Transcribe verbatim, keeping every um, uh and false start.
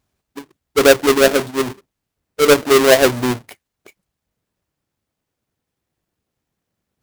ثلاث من واحد ليك، ثلاث من واحد ليك.